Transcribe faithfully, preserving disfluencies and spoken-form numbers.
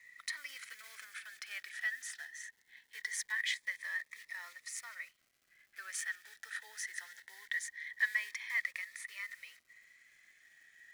To leave the northern frontier defenceless, he dispatched thither the Earl of Surrey, who assembled the forces on the borders and made head against the enemy.